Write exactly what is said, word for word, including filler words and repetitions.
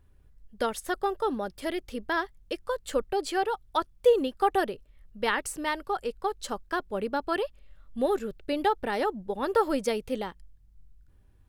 ଦର୍ଶକଙ୍କ ମଧ୍ୟରେ ଥିବା ଏକ ଛୋଟ ଝିଅର ଅତି ନିକଟରେ ବ୍ୟାଟ୍ସମ୍ୟାନ୍‌ଙ୍କ ଏକ ଛକା ପଡ଼ିବା ପରେ ମୋ ହୃତ୍‌ପିଣ୍ଡ ପ୍ରାୟ ବନ୍ଦ ହୋଇଯାଇଥିଲା।